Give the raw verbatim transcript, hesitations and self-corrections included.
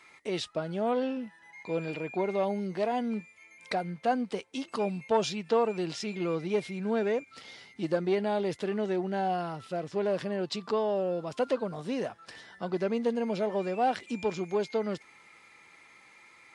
español con el recuerdo a un gran cantante y compositor del siglo diecinueve, y también al estreno de una zarzuela de género chico bastante conocida, aunque también tendremos algo de Bach y por supuesto nuestro